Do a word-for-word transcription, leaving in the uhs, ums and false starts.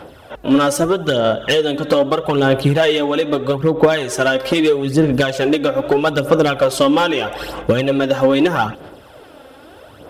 munaasabada ciidanka tababarku la kiiraya waliba gobro ku ay saraakiil wasiirka gaashaandhigga xukuumadda federaalka Soomaaliya wayna madaxweynaha